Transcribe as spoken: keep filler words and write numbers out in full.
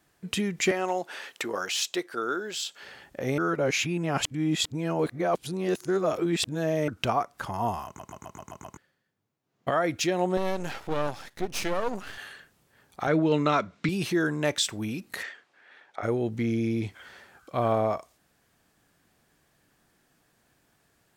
YouTube channel, to our stickers, dot com. All right, gentlemen. Well, good show. I will not be here next week. I will be uh,